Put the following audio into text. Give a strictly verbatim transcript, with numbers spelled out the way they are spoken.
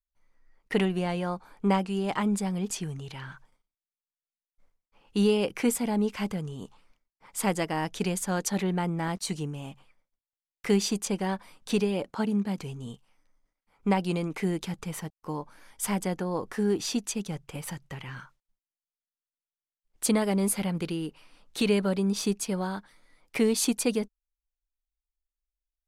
그를 위하여 나귀의 안장을 지으니라. 이에 그 사람이 가더니 사자가 길에서 저를 만나 죽임에 그 시체가 길에 버린 바 되니 나귀는 그 곁에 섰고 사자도 그 시체 곁에 섰더라. 지나가는 사람들이 길에 버린 시체와 그 시체 곁